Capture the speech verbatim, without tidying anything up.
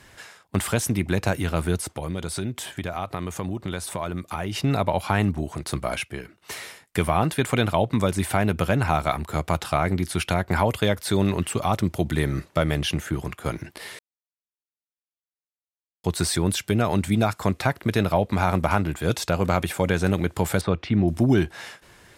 und fressen die Blätter ihrer Wirtsbäume. Das sind, wie der Artname vermuten lässt, vor allem Eichen, aber auch Hainbuchen zum Beispiel. Gewarnt wird vor den Raupen, weil sie feine Brennhaare am Körper tragen, die zu starken Hautreaktionen und zu Atemproblemen bei Menschen führen können. Prozessionsspinner und wie nach Kontakt mit den Raupenhaaren behandelt wird, darüber habe ich vor der Sendung mit Professor Timo Buhl